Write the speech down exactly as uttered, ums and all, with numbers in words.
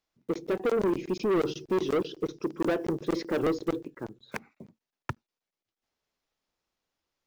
Es tracta d'un edifici de dos pisos estructurat en tres carrers verticals.